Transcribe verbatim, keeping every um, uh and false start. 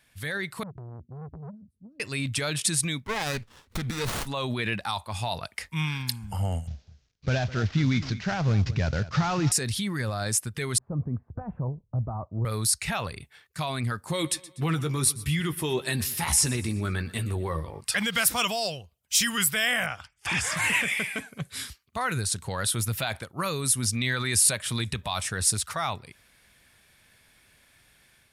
very quickly judged his new bride to be a slow-witted alcoholic. Mm. Oh. But after a few weeks of traveling together, Crowley said he realized that there was something special about Rose Kelly, calling her, quote, one of the most beautiful and fascinating women in the world. And the best part of all, she was there. Part of this, of course, was the fact that Rose was nearly as sexually debaucherous as Crowley.